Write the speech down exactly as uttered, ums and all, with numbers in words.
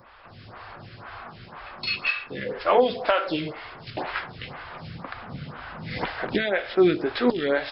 The old puppy got it food at the tool rest.